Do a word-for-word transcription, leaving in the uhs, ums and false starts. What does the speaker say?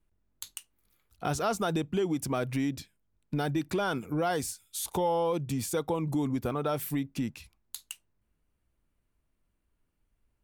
As Arsenal dey play with Madrid, na Declan Rice score di second goal with anoda free kick.